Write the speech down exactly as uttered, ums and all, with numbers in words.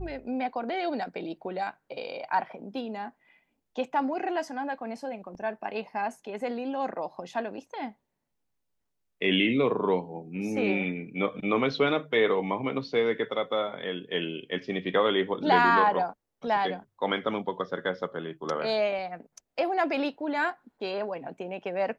me, me acordé de una película eh, argentina que está muy relacionada con eso de encontrar parejas, que es El Hilo Rojo. ¿Ya lo viste? El Hilo Rojo. Sí. Mm, no, no me suena, pero más o menos sé de qué trata el, el, el significado del, hijo, claro, del Hilo Rojo. Claro. Coméntame un poco acerca de esa película. A ver. Eh, es una película que, bueno, tiene que ver